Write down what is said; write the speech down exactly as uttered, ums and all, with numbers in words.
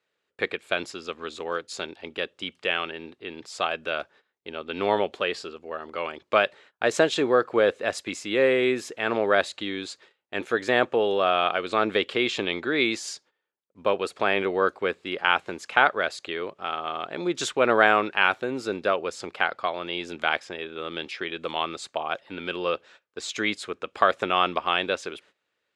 picket fences of resorts and, and get deep down in inside the, you know, the normal places of where I'm going. But I essentially work with S P C As, animal rescues, and for example, uh, I was on vacation in Greece, but was planning to work with the Athens Cat Rescue. Uh, and we just went around Athens and dealt with some cat colonies and vaccinated them and treated them on the spot in the middle of the streets with the Parthenon behind us. It was